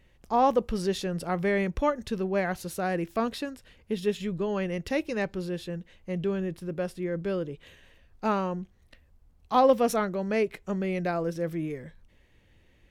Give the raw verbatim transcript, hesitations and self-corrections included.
All the positions are very important to the way our society functions. It's just you going and taking that position and doing it to the best of your ability. Um, all of us aren't going to make a million dollars every year.